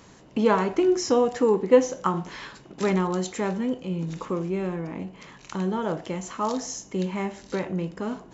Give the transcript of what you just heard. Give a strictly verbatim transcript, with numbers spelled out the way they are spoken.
yeah, I think so too because um when I was traveling in Korea right a lot of guest house they have bread maker